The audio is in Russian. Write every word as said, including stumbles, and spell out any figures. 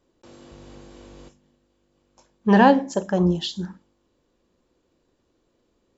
Нравится, конечно.